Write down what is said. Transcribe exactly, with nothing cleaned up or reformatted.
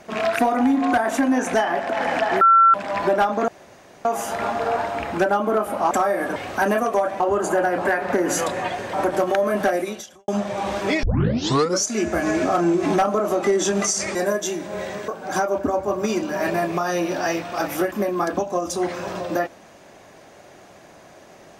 For me, passion is that the number of the number of hours tired. I never got hours that I practiced, but the moment I reached home, sleep, and on number of occasions, energy, have a proper meal. And and my I, I've written in my book also that